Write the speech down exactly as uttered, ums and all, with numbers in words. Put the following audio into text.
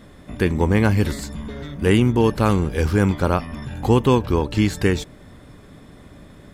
てんごメガヘルツ レインボータウン エフエム から江東区をキーステーション